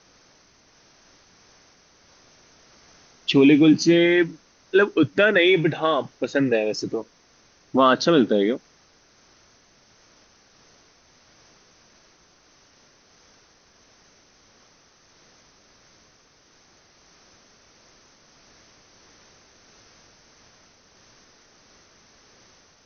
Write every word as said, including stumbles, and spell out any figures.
छोले कुलचे मतलब उतना नहीं, बट हाँ पसंद है वैसे तो। वहाँ अच्छा मिलता है क्या?